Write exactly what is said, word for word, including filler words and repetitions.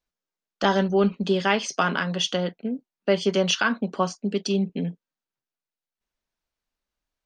Darin wohnten die Reichsbahnangestellten, welche den Schrankenposten bedienten.